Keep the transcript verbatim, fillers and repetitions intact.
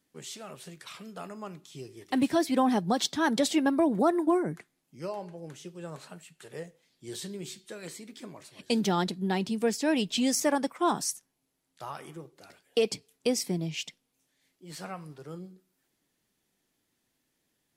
시간 없으니까 한 단어만 기억해야 돼. And because we don't have much time, just remember one word. 요한복음 십구 장 삼십 절에 예수님이 십자가에서 이렇게 말씀하셨어요. In John chapter nineteen verse thirty, Jesus said on the cross, 다 이루었다. It is finished. 이 사람들은